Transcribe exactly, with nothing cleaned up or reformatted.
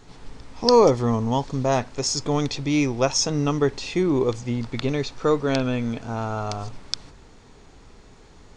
Hello everyone, welcome back. This is going to be lesson number two of the Beginners Programming uh,